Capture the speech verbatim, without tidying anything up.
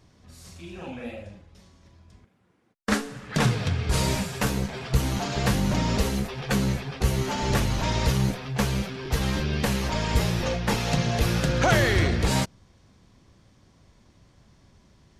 Mosquito Man.